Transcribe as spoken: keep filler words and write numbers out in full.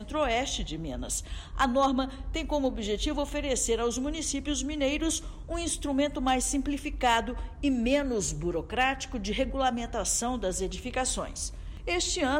Centro-Oeste de Minas. A norma tem como objetivo oferecer aos municípios mineiros um instrumento mais simplificado e menos burocrático de regulamentação das edificações. Este ano,